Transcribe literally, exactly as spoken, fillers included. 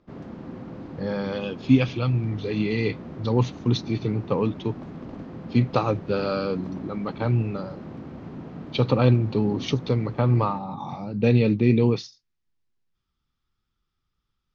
آه في افلام زي ايه، ذا وولف فول ستريت اللي انت قلته، في بتاع ده لما كان شاتر ايلاند، وشفت لما كان مع دانيال دي لويس.